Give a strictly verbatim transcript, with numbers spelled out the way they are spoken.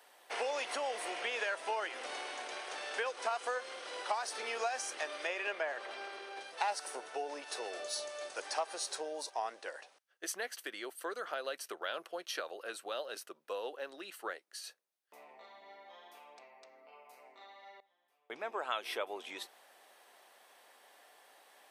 Bully Tools will be there for you. Built tougher, costing you less, and made in America. Ask for Bully Tools, the toughest tools on dirt. This next video further highlights the round point shovel as well as the bow and leaf rakes. Remember how shovels used